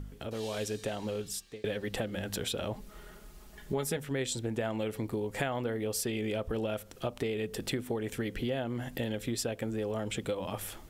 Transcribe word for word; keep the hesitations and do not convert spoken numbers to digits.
Otherwise, it downloads data every ten minutes or so. Once the information has been downloaded from Google Calendar, you'll see the upper left updated to two forty-three p m In a few seconds, the alarm should go off.